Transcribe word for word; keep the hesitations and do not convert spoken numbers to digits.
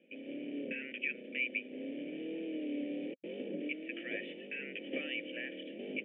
And just maybe, it's a crest and five left.